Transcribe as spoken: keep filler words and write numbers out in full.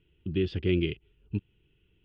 دے سکیں گے۔